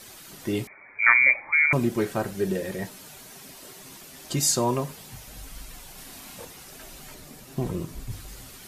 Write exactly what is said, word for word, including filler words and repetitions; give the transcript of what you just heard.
Non li puoi far vedere. Chi sono? Mm.